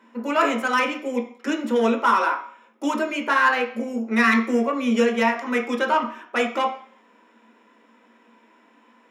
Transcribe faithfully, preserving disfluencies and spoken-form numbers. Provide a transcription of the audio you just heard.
กูแล้วเห็นสไลด์ที่กูขึ้นโชว์หรือเปล่าล่ะกูจะมีตาอะไรกูงานกูก็มีเยอะแยะทำไมกูจะต้องไปก๊อป